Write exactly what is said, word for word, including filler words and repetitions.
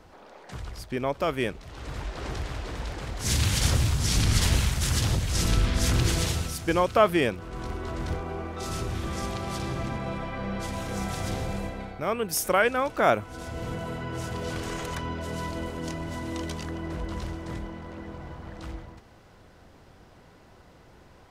Espinal tá vindo. Espinal tá vindo. Não, não distrai não, cara.